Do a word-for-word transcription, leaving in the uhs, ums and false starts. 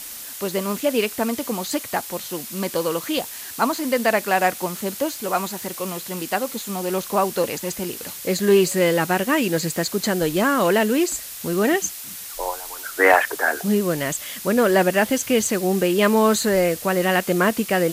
pues denuncia directamente como secta por su metodología. Vamos a intentar aclarar conceptos, lo vamos a hacer con nuestro invitado, que es uno de los coautores de este libro. Es Luis Lavarga y nos está escuchando ya. Hola Luis, muy buenas. Hola, buenos días, ¿qué tal? Muy buenas. Bueno, la verdad es que según veíamos eh, cuál era la temática del